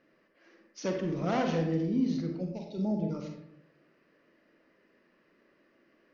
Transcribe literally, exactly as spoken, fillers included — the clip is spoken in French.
Cet ouvrage analyse le comportement de la faune.